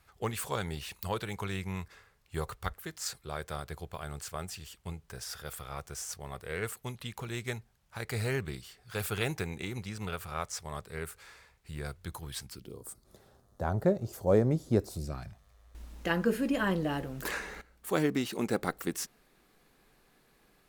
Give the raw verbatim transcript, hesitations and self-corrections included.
Und ich freue mich, heute den Kollegen Jörg Packwitz, Leiter der Gruppe einundzwanzig und des Referates zweihundertelf, und die Kollegin Heike Helbig, Referentin in eben diesem Referat zweihundertelf, hier begrüßen zu dürfen. Danke, ich freue mich, hier zu sein. Danke für die Einladung. Frau Helbig und Herr Packwitz,